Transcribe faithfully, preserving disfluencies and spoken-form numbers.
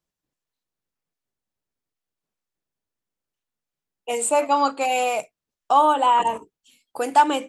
Eso es como que, hola, cuéntame